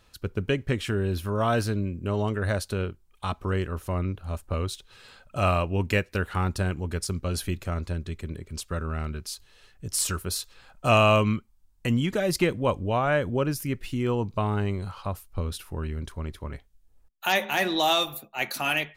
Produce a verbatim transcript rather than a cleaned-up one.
But the big picture is Verizon no longer has to operate or fund HuffPost. Uh, we'll get their content. We'll get some BuzzFeed content. It can it can spread around its its surface. Um, and you guys get what? Why? What is the appeal of buying HuffPost for you in twenty twenty? I, I love iconic